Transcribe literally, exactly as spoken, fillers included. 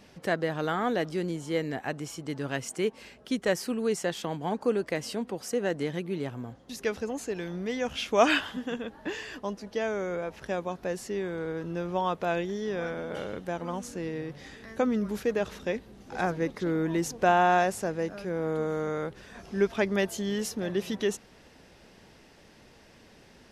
À Berlin, la dionysienne a décidé de rester, quitte à sous-louer sa chambre en colocation pour s'évader régulièrement. Jusqu'à présent, c'est le meilleur choix. En tout cas, euh, après avoir passé euh, neuf ans à Paris, euh, Berlin, c'est comme une bouffée d'air frais. Avec euh, l'espace, avec euh, le pragmatisme, l'efficacité.